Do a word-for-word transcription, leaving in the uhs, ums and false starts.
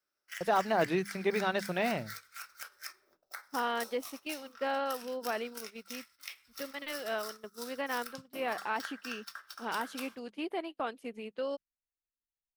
अच्छा, आपने अरिजीत सिंह के भी गाने सुने हैं? हाँ, जैसे कि उनका वो वाली मूवी थी, तो मैंने मूवी का नाम तो मुझे आ- आशिकी, हाँ, आशिकी टू थी, था नहीं कौन सी थी तो